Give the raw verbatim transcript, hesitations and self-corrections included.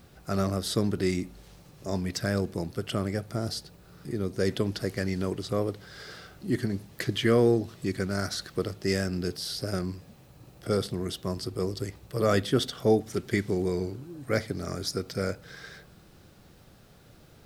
and I'll have somebody on my tail bumper trying to get past. You know, they don't take any notice of it. You can cajole, you can ask, but at the end it's um, personal responsibility. But I just hope that people will recognise that uh,